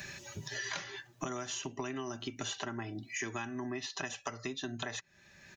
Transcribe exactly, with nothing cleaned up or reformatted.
Però és suplent a l'equip extremeny, jugant només tres partits en tres campionats.